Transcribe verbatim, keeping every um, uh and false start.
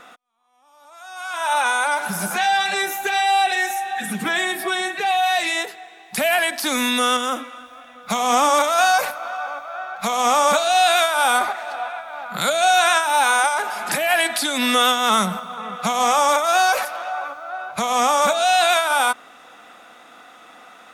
Silence, silence is the place we're dying. Tell it to my heart, heart, heart. Tell it to my heart, heart.